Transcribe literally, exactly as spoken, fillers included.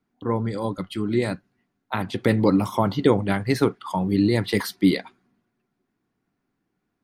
โรมิโอกับจูเลียตอาจจะเป็นบทละครที่โด่งดังที่สุดของวิลเลียมเชกสเปียร์